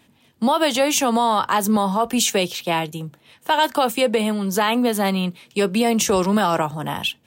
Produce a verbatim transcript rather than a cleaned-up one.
ما به جای شما از ماها پیش فکر کردیم. فقط کافیه بهمون زنگ بزنین یا بیاین شوروم آرا هنر.